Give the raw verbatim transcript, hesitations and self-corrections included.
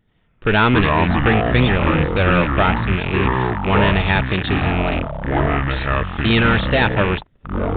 predominantly spring fingerlings that are approximately one and a half inches in length. He and our staff are